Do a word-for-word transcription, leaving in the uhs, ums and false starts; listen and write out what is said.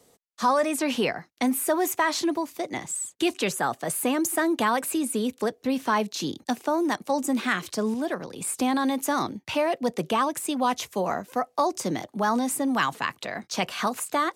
Holidays are here, and so is fashionable fitness. Gift yourself a Samsung Galaxy Z Flip three five G, a phone that folds in half to literally stand on its own. Pair it with the Galaxy Watch four for ultimate wellness and wow factor. Check health stat,